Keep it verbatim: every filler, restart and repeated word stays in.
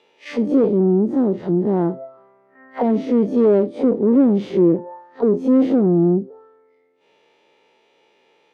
世界的您造成的，但世界却不认识、不接受您。